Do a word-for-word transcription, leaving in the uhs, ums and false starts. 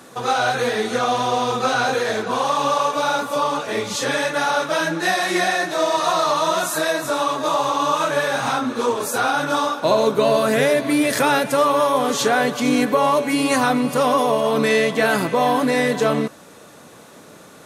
باور یاور با وفا ای شنونده دعا سزاوار حمد و ثنا آگاه بی خطا شکیبا بی همتا نگهبان جان